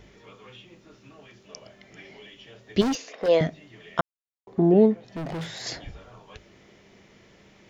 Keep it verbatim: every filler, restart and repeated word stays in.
песня амунгус.